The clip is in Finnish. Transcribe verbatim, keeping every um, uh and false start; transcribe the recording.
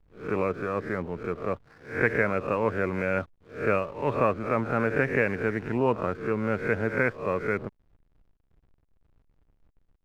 erilaisia asiantuntijoita tekee näitä ohjelmia. Ja, ja osa sitä, mitä ne tekee, niin tietenkin luontaisesti on myös se, että he testaa se, että